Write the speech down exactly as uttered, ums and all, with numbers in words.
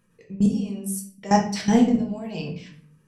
means that time in the morning.